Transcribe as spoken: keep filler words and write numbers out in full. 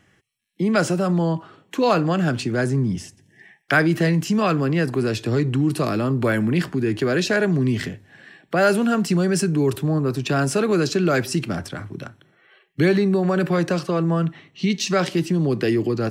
این وسط اما تو آلمان همچین وضعی نیست. قوی ترین تیم آلمانی از گذشته های دور تا الان بایر مونیخ بوده که برای شهر مونیخه. بعد از اون هم تیمایی مثل دورتموند و تو چند سال گذشته لایپزیگ مطرح بودن. برلین به عنوان پایتخت آلمان هیچ وقت یه تیم مدعی قدرت